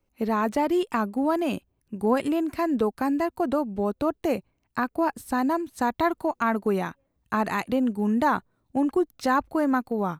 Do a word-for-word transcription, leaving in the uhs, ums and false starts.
ᱨᱟᱡᱽᱟᱹᱨᱤ ᱟᱹᱜᱩᱣᱟᱹᱱᱼᱮ ᱜᱚᱡ ᱞᱮᱱᱠᱷᱟᱱ ᱫᱚᱠᱟᱱᱫᱟᱨ ᱠᱚᱫᱚ ᱵᱚᱛᱚᱨᱛᱮ ᱟᱠᱚᱣᱟᱜ ᱥᱟᱱᱟᱢ ᱥᱟᱴᱟᱨ ᱠᱚ ᱟᱲᱜᱳᱭᱟ ᱟᱨ ᱟᱡᱨᱮᱱ ᱜᱩᱱᱰᱟᱹ ᱩᱱᱠᱩ ᱪᱟᱯ ᱠᱚ ᱮᱢᱟ ᱠᱚᱣᱟ ᱾